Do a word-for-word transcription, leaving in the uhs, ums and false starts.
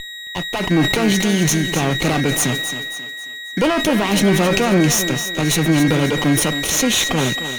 A tak mu každý říkal krabice. Bylo to vážně velké město, takže v něm byly dokonce tři školy.